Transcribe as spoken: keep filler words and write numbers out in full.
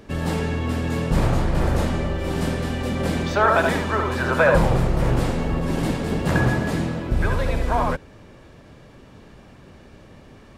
Sir, a new cruise is available. Building in progress.